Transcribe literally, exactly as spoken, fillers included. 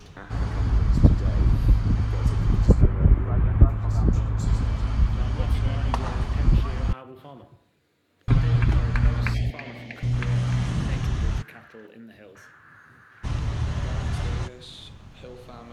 In the hills. Hill farmer